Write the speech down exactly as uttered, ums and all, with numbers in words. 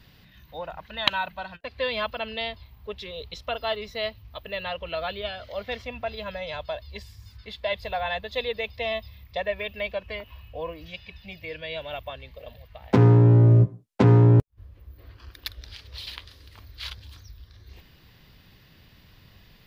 और अपने अनार पर हम सकते हो यहाँ पर हमने कुछ इस प्रकार से अपने अनार को लगा लिया है और फिर सिंपली हमें यहाँ पर इस इस टाइप से लगाना है। तो चलिए देखते हैं, ज़्यादा वेट नहीं करते और ये कितनी देर में ये हमारा पानी गर्म होता है।